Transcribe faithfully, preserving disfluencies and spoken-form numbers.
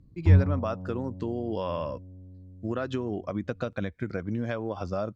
की अगर मैं बात करूँ तो अ, पूरा जो अभी तक का कलेक्टेड रेवेन्यू है वो हज़ार